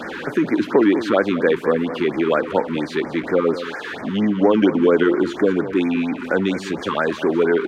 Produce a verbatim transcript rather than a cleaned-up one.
I think it was probably an exciting day for any kid who liked pop music, because you wondered whether it was going to be anaesthetized or whether it